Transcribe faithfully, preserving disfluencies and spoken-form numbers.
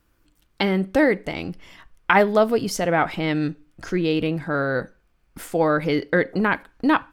And then third thing, I love what you said about him creating her for his, or not, not